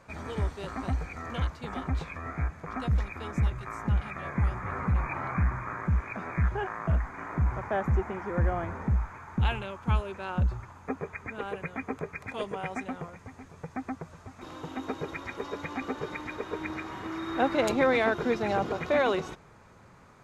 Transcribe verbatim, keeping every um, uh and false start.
a little bit, but not too much. It definitely feels like it's not having a problem making it. How fast do you think you were going? I don't know, probably about, well, I don't know, twelve miles an hour. Okay, here we are cruising up a fairly